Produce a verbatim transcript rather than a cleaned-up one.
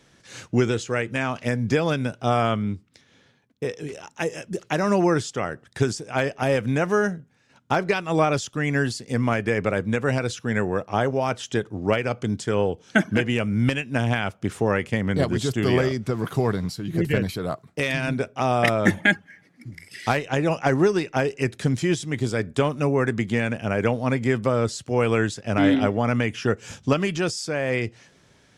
with us right now. And Dylan, um, I I don't know where to start, because I, I have never, I've gotten a lot of screeners in my day, but I've never had a screener where I watched it right up until maybe a minute and a half before I came into yeah, the studio. Yeah, we just delayed the recording so you could finish it up. And uh, I I don't I really I it confused me because I don't know where to begin, and I don't want to give uh, spoilers, and mm. I I want to make sure. Let me just say,